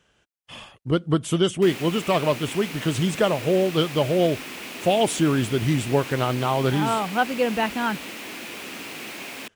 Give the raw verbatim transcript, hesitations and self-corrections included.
But but so this week, we'll just talk about this week because he's got a whole the, the whole fall series that he's working on now. That he's oh, we'll have to get him back on.